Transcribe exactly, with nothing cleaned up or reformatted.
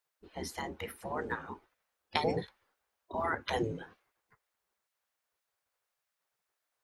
as that before now, N or M.